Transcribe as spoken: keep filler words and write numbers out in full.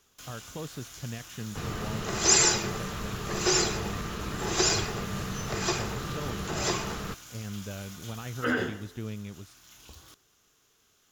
our closest connection to Walmart. And uh, when I heard that he was doing it was